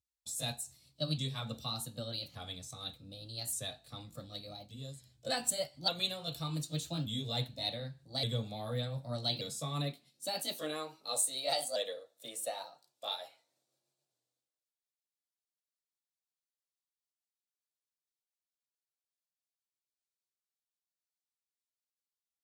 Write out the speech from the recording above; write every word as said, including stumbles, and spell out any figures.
sets. Then we do have the possibility of having a Sonic Mania set come from LEGO Ideas. But that's it. Let me know in the comments which one you like better, LEGO Mario or LEGO Sonic. So that's it for now. I'll see you guys later. Peace out. Bye.